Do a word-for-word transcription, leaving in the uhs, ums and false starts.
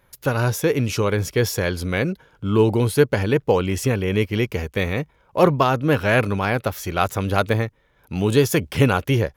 جس طرح سے انشورنس کے سیلز مین لوگوں سے پہلے پالیسیاں لینے کے لیے کہتے ہیں اور بعد میں غیر نمایاں تفصیلات سمجھاتے ہیں، مجھے اس سے گھن آتی ہے۔